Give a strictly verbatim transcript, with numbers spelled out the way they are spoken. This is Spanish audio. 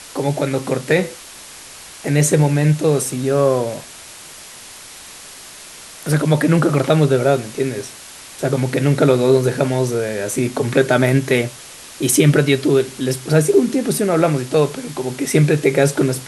como cuando corté, en ese momento siguió, o sea, como que nunca cortamos de verdad, ¿me entiendes? O sea, como que nunca los dos nos dejamos eh, así completamente. Y siempre yo tuve, les, o sea, sí, un tiempo sí no hablamos y todo, pero como que siempre te quedas con la